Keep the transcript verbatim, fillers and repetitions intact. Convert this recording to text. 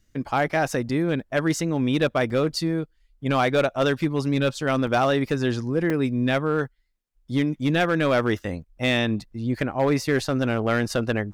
podcasts I do, and every single meetup I go to, you know, I go to other people's meetups around the Valley, because there's literally never, you you never know everything. And you can always hear something or learn something or